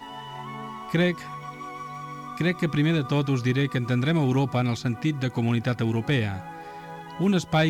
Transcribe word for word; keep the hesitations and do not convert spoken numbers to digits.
Crec, crec que primer de tot us diré que entendrem Europa en el sentit de comunitat europea, un espai